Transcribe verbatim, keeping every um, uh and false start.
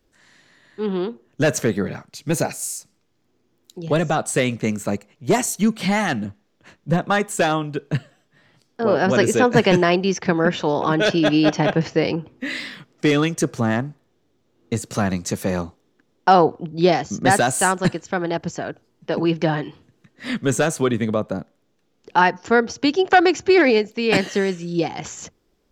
Mm-hmm. Let's figure it out. Miss S. Yes. What about saying things like, yes, you can? That might sound... Oh, what, I was like, it, it sounds like a nineties commercial on T V type of thing. Failing to plan is planning to fail. Oh, yes. Miss That S? Sounds like it's from an episode that we've done. Miss S, what do you think about that? I, from speaking from experience, the answer is yes.